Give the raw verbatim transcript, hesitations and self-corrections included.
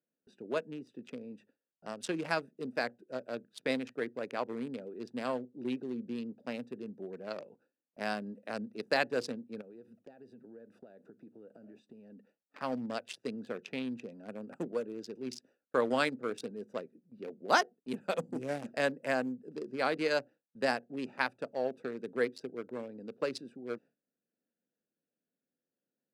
as to what needs to change. Um, so you have, in fact, a, a Spanish grape like Albarino is now legally being planted in Bordeaux. And and if that doesn't, you know, if that isn't a red flag for people to understand how much things are changing, I don't know what it is. At least for a wine person, it's like, yeah, what? You know? Yeah. And and the, the idea that we have to alter the grapes that we're growing and the places where